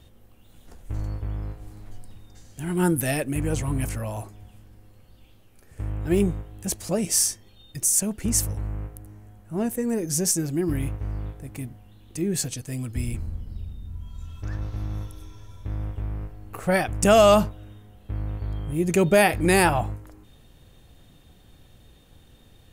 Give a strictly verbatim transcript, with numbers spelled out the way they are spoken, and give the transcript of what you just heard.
Never mind that. Maybe I was wrong after all. I mean, this place, it's so peaceful. The only thing that exists in his memory that could do such a thing would be... Crap, duh! We need to go back now.